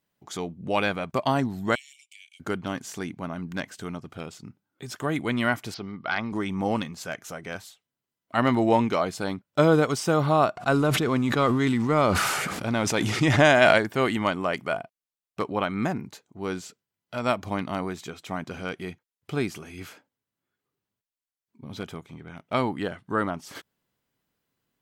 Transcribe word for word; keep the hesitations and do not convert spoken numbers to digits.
or whatever, but I rarely get a good night's sleep when I'm next to another person. It's great when you're after some angry morning sex, I guess. I remember one guy saying, "Oh, that was so hot. I loved it when you got really rough." And I was like, yeah, I thought you might like that. But what I meant was, at that point, I was just trying to hurt you. Please leave. What was I talking about? Oh, yeah, romance.